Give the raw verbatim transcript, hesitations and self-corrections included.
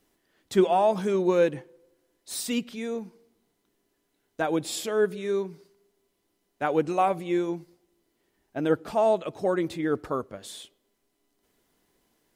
To all who would seek you, that would serve you, that would love you, and they're called according to your purpose.